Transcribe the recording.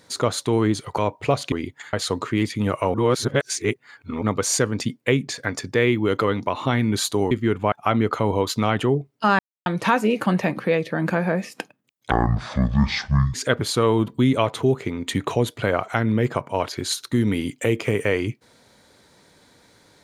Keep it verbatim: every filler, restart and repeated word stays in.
discuss stories of God plus advice on creating your own. Number seventy-eight, and today we're going behind the story. Give you advice. I'm your co-host Nigel. I'm Tazzy, content creator and co-host. And for this week's episode, we are talking to cosplayer and makeup artist Gumi, aka